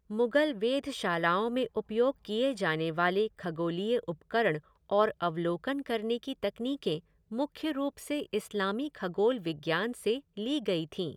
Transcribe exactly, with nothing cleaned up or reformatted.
मुगल वेधशालाओं में उपयोग किए जाने वाले खगोलीय उपकरण और अवलोकन करने की तकनीकें मुख्य रूप से इस्लामी खगोल विज्ञान से ली गई थीं।